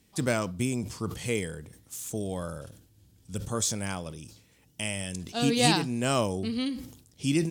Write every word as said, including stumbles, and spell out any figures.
About being prepared for the personality, and he, oh, yeah. he didn't know. Mm-hmm. He didn't.